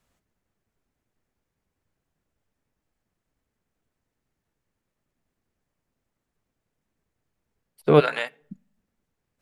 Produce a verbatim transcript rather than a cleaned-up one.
そうだね。